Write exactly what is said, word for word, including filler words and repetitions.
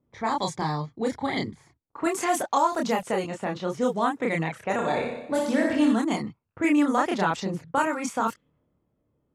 Travel style with Quince. Quince has all the jet-setting essentials you'll want for your next getaway, like European linen, premium luggage options, buttery soft